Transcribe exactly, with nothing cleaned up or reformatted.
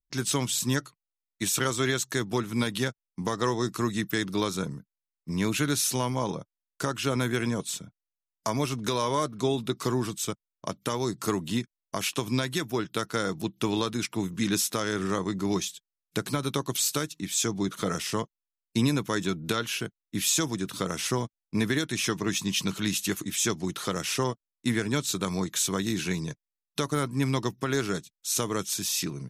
лицом в снег, и сразу резкая боль в ноге, багровые круги перед глазами. Неужели сломала? Как же она вернется? А может, голова от голода кружится, оттого и круги, а что в ноге боль такая, будто в лодыжку вбили старый ржавый гвоздь. Так надо только встать, и все будет хорошо. И Нина пойдет дальше, и все будет хорошо, наберет еще брусничных листьев, и все будет хорошо, и вернется домой к своей Жене. Только надо немного полежать, собраться с силами.